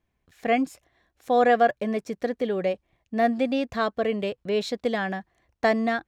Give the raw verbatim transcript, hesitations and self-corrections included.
friends Forever എന്ന ചിത്രത്തിലൂടെ നന്ദിനി ഥാപ്പറിന്റെ വേഷത്തിലാണ് തന്ന